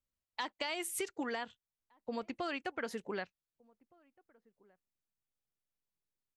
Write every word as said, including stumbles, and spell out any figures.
Acá es circular, como tipo Dorito, pero circular.